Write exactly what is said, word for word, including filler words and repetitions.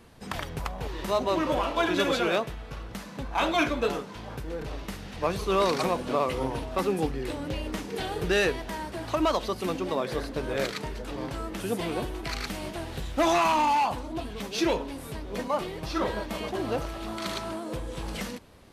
한번 보고 안 걸리는 거잖아요. 안 걸릴 겁니다. 맛있어요. 생각보다 어, 사슴고기. 근데 털맛 없었으면 좀 더 맛있었을 텐데. 어. 드셔보실래요? 아! 싫어. 털맛 싫어. 좋은데?